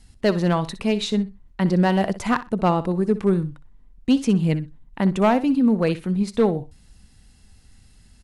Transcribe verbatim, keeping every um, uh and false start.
There was an altercation, and Amela attacked the barber with a broom, beating him and driving him away from his door.